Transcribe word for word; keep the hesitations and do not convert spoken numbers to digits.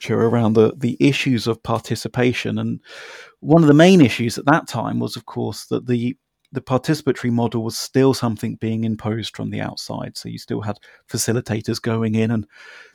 literature around the, the issues of participation. And one of the main issues at that time was, of course, that the the participatory model was still something being imposed from the outside. So you still had facilitators going in and